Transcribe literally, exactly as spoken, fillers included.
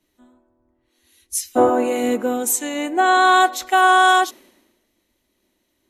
swojego synaczka.